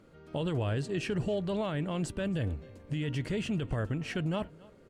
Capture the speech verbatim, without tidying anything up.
Otherwise, it should hold the line on spending. The Education Department should not